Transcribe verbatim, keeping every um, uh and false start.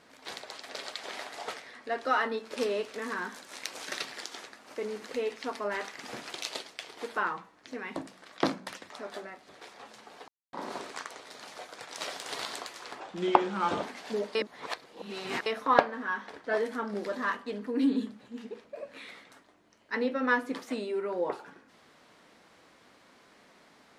แล้วก็อันนี้เค้กนะคะเป็นเค้กช็อกโกแลตหรือเปล่าใช่ไหมช็อกโกแลตนี่ค่ะหมูเอฟเบคอนนะคะเราจะทำหมูกระทะกินพรุ่งนี้ อันนี้ประมาณสิบสี่ยูโรอ่ะ